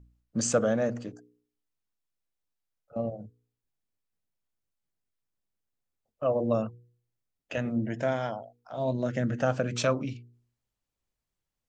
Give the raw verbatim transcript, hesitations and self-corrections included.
من السبعينات كده. اه. اه والله. كان بتاع اه والله كان بتاع فريد شوقي.